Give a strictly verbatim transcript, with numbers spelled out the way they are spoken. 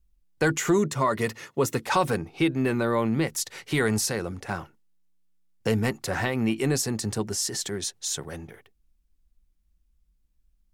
Their true target was the coven hidden in their own midst here in Salem town. They meant to hang the innocent until the sisters surrendered.